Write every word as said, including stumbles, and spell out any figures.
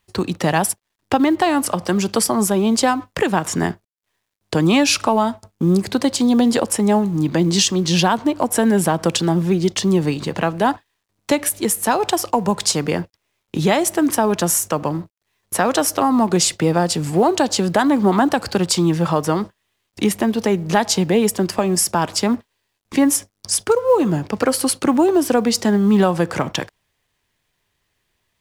tu i teraz, pamiętając o tym, że to są zajęcia prywatne. To nie jest szkoła, nikt tutaj cię nie będzie oceniał, nie będziesz mieć żadnej oceny za to, czy nam wyjdzie, czy nie wyjdzie, prawda? Tekst jest cały czas obok ciebie. Ja jestem cały czas z tobą. Cały czas z tobą mogę śpiewać, włączać się w danych momentach, które ci nie wychodzą. Jestem tutaj dla ciebie, jestem twoim wsparciem, więc spróbujmy, po prostu spróbujmy zrobić ten milowy kroczek.